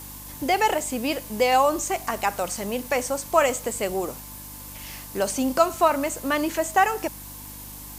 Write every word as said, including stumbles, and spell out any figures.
debe recibir de once a catorce mil pesos por este seguro. Los inconformes manifestaron que